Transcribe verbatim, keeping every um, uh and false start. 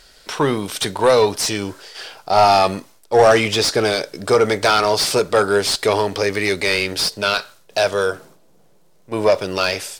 prove to grow to, um, or are you just going to go to McDonald's, flip burgers, go home, play video games, not ever move up in life?